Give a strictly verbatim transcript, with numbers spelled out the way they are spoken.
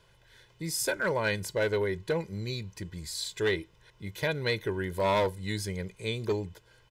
These center lines, by the way, don't need to be straight. You can make a revolve using an angled